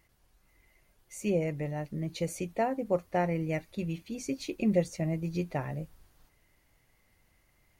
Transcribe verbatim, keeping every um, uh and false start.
Si ebbe la necessità di portare gli archivi fisici in versione digitale.